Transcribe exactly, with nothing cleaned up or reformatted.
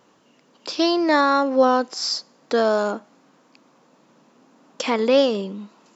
Tina was the Kaleen.